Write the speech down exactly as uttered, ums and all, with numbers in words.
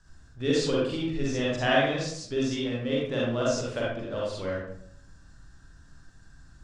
This would keep his antagonists busy and make them less effective elsewhere.